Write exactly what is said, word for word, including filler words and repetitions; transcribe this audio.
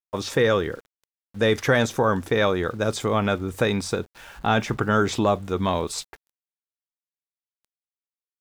failure. They've transformed failure. That's one of the things that entrepreneurs love the most.